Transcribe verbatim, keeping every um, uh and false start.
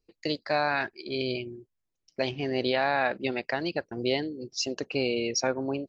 eléctrica, eh, la ingeniería biomecánica también. Siento que es algo muy